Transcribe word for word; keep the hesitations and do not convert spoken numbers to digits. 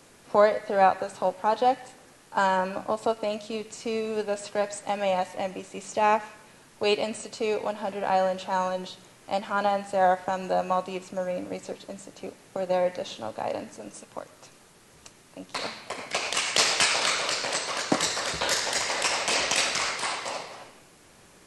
support throughout this whole project. Um, also, thank you to the Scripps M A S N B C staff, Wade Institute, one hundred Island Challenge, and Hannah and Sarah from the Maldives Marine Research Institute for their additional guidance and support. Thank you.